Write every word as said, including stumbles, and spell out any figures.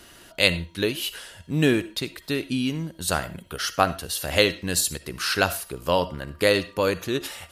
Endlich nötigte ihn sein gespanntes Verhältnis mit dem schlaff gewordenen Geldbeutel